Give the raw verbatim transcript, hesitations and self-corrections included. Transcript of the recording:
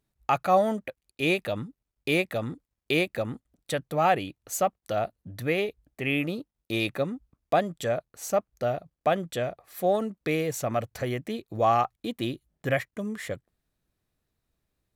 account एकम् एकम् एकं चत्वारि सप्त द्वे त्रीणि एकं पञ्च सप्त पञ्च फोन् पे समर्थयति वा इति द्रष्टुं शक्